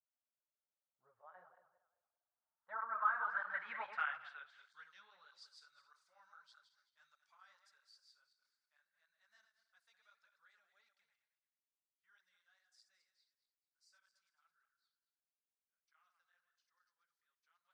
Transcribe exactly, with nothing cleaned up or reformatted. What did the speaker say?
Revival. There are revivals in medieval times. The renewalists and the reformers and, and the pietists. And, and, and, and then I think about the Great Awakening here in the United States, the seventeen hundreds. Uh, Jonathan Edwards, George Whitefield, John